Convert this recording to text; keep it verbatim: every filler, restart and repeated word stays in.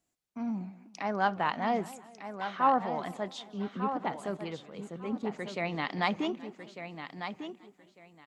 Mm, I love that. That is I love powerful and such you, you put that so beautifully. So thank you for sharing that. And I think